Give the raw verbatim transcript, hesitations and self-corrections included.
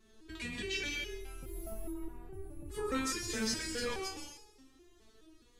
Condition. Forensic testing tells